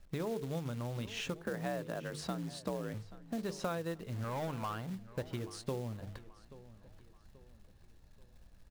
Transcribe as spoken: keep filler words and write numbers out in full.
The old woman only shook her head at her son's story and decided in her own mind that he had stolen it.